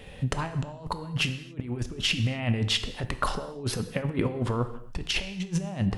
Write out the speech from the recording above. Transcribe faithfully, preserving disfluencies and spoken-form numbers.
diabolical ingenuity with which he managed, at the close of every over, to change his end.